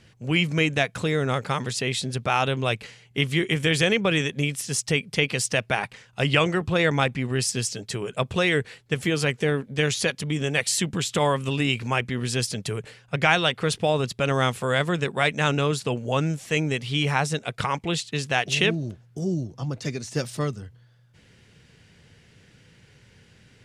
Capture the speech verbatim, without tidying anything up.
We've made that clear in our conversations about him. Like, if you if there's anybody that needs to take take a step back, a younger player might be resistant to it. A player that feels like they're they're set to be the next superstar of the league might be resistant to it. A guy like Chris Paul that's been around forever that right now knows the one thing that he hasn't accomplished is that chip. Ooh, ooh, I'm going to take it a step further.